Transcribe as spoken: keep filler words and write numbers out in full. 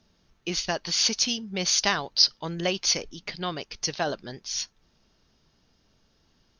is that the city missed out on later economic developments.